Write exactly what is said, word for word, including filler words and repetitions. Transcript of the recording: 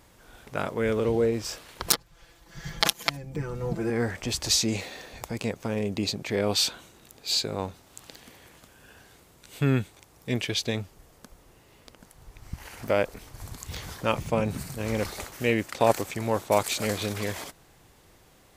that way a little ways and down over there just to see if I can't find any decent trails. So, hmm, interesting, but not fun. I'm gonna maybe plop a few more fox snares in here.